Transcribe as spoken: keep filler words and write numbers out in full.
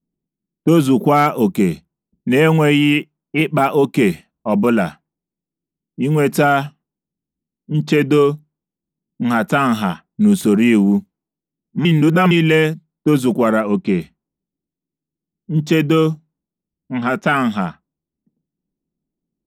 tozukwa oke na-enweghị ịkpa oke ọbụla, inweta nchedo nhatanha n'usoro iwu. Ndị niile tozukwara oke, nchedo nhatanha